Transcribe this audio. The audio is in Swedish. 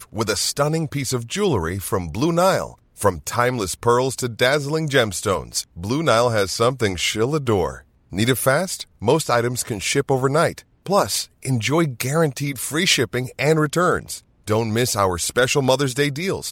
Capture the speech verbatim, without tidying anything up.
with a stunning piece of jewelry from Blue Nile. From timeless pearls to dazzling gemstones, Blue Nile has something she'll adore. Need it fast? Most items can ship overnight. Plus, enjoy guaranteed free shipping and returns. Don't miss our special Mother's Day deals.